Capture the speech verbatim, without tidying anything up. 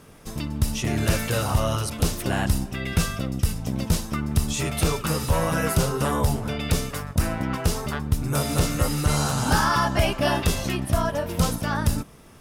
She left her husband flat. She took her boys along. Ma ma ma ma. Ma baker, she taught her for son.